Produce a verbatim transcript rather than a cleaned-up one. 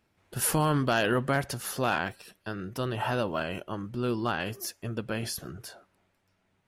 Performed by Roberta Flack and Donny Hathaway on Blue Light in the Basement.